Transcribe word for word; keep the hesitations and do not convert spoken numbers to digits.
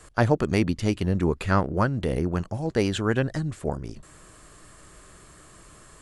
I hope it may be taken into account one day when all days are at an end for me.